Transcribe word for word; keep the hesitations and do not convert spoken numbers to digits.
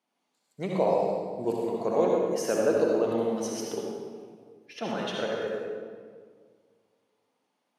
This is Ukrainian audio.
Нікого, буркнув король і сердито плюнув на сестру. Що маєш ректи?